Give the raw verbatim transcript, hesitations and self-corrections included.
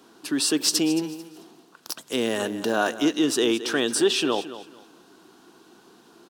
through sixteen. And uh, it is a transitional